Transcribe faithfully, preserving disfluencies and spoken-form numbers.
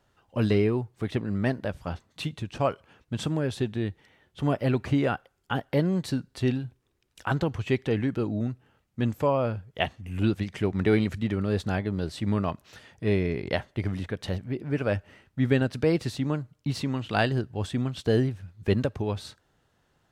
at lave for eksempel mandag fra ti til tolv, men så må jeg sætte, så må jeg allokere anden tid til andre projekter i løbet af ugen. Men for, ja, det lyder vildt klogt, men det var egentlig fordi, det var noget, jeg snakkede med Simon om. Øh, ja, det kan vi lige så godt tage. Ved, ved du hvad? Vi vender tilbage til Simon i Simons lejlighed, hvor Simon stadig venter på os.